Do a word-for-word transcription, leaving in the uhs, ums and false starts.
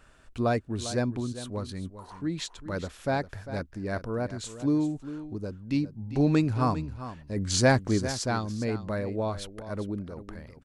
Like resemblance was increased by the fact that the apparatus flew with a deep booming hum, exactly the sound made by a wasp at a window pane.